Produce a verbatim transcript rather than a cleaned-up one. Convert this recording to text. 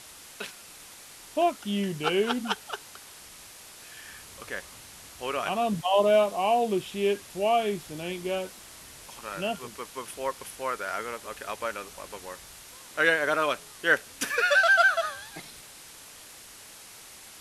Fuck you, dude. Okay, hold on. I done bought out all the shit twice and ain't got hold on. nothing. But, but before before that, I'm gonna okay. I'll buy another one, one more. Okay, I got another one here.